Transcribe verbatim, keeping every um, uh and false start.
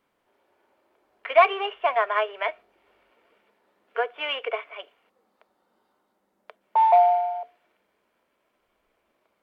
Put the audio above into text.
下り列車が参ります。ご注意ください。